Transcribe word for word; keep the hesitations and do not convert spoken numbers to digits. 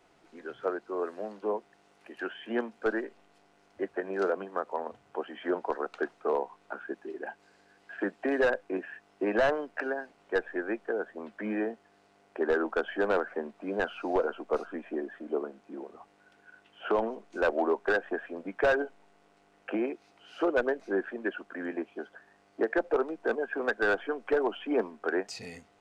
y lo sabe todo el mundo, que yo siempre he tenido la misma con, posición con respecto a Cetera. Cetera es el ancla que hace décadas impide que la educación argentina suba a la superficie del siglo veintiuno. Son la burocracia sindical que solamente defiende sus privilegios. Y acá permítame hacer una aclaración que hago siempre, sí.